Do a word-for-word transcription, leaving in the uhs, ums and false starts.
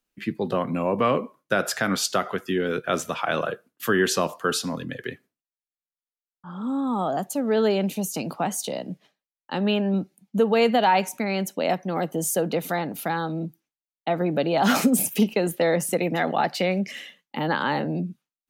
people don't know about that's kind of stuck with you as the highlight for yourself personally, maybe? Oh, that's a really interesting question. I mean, the way that I experience Way Up North is so different from everybody else because they're sitting there watching and I'm